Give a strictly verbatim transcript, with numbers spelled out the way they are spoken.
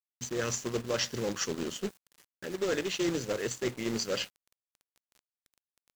kimseye hastalığı bulaştırmamış oluyorsun. Yani böyle bir şeyimiz var, esnekliğimiz var.